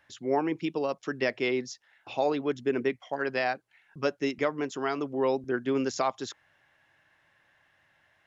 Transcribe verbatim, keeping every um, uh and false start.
It's warming people up for decades. Hollywood's been a big part of that. But the governments around the world, they're doing the softest